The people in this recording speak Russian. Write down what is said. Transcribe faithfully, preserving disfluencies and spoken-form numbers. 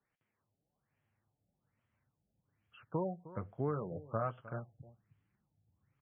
Что такое лошадка?